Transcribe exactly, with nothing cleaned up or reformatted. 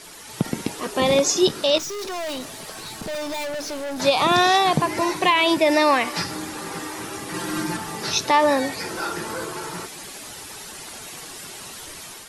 Aparece esses dois. Pois aí vocês vão dizer, ah, é pra comprar ainda, não é? Instalando.